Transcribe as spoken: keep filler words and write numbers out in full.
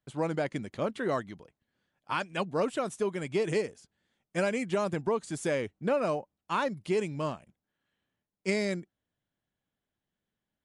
Best running back in the country, arguably. I'm no Roschon's still going to get his. And I need Jonathan Brooks to say, no, no, I'm getting mine. And